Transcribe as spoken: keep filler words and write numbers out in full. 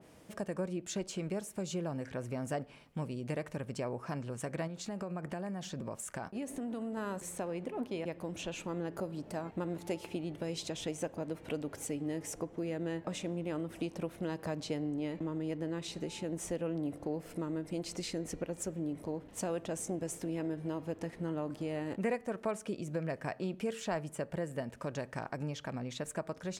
w kategorii Przedsiębiorstwo Zielonych Rozwiązań, mówi dyrektor Wydziału Handlu Zagranicznego Magdalena Szydłowska. Jestem dumna z całej drogi, jaką przeszła Mlekowita. Mamy w tej chwili dwadzieścia sześć zakładów produkcyjnych, skupujemy osiem milionów litrów mleka dziennie, mamy jedenaście tysięcy rolników, mamy pięć tysięcy pracowników. Cały czas inwestujemy w nowe technologie. Dyrektor Polskiej Izby Mleka i pierwsza wiceprezydent Cogeca Agnieszka Maliszewska podkreśla,